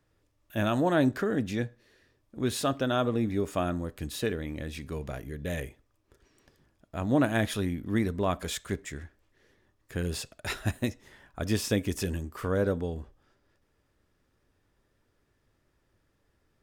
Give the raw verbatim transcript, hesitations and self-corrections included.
And I want to encourage you with something I believe you'll find worth considering as you go about your day. I want to actually read a block of scripture because I just think it's an incredible